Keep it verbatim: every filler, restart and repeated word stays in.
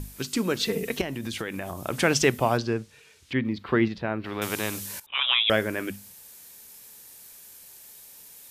There's too much hate. I can't do this right now. I'm trying to stay positive during these crazy times we're living in. Drag on image.